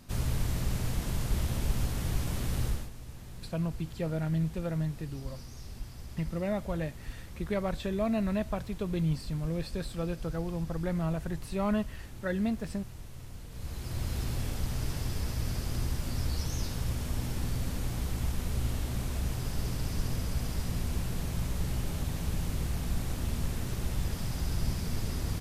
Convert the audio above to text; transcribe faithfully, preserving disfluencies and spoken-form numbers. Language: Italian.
Quest'anno picchia veramente veramente duro. Il problema qual è? Che qui a Barcellona non è partito benissimo, lui stesso l'ha detto che ha avuto un problema alla frizione, probabilmente senza...